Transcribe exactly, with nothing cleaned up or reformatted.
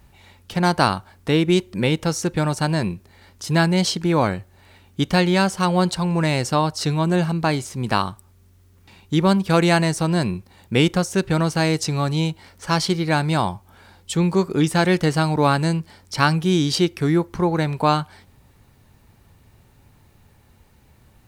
캐나다 데이빗 메이터스 변호사는 지난해 십이월 이탈리아 상원 청문회에서 증언을 한 바 있습니다. 이번 결의안에서는 메이터스 변호사의 증언이 사실이라며 중국 의사를 대상으로 하는 장기 이식 교육 프로그램과